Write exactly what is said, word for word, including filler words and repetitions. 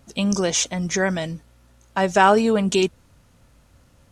English and German. I value engaging